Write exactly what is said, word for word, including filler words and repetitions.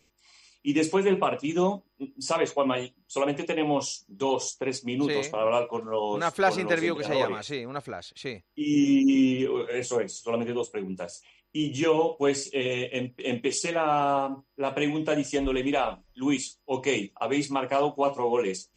Y después del partido, ¿sabes, Juanma? Solamente tenemos dos, tres minutos sí. para hablar con los... Una flash interview que se llama, sí, una flash, sí. Y eso es, solamente dos preguntas. Y yo, pues, eh, em- empecé la, la pregunta diciéndole, mira, Luis, ok, habéis marcado cuatro goles,